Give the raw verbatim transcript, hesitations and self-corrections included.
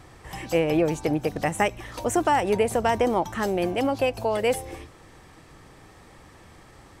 えー、用意してみてください。おそば、ゆでそばでも乾麺でも結構です。